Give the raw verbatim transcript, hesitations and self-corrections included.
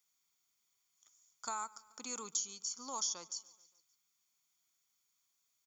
как приручить лошадь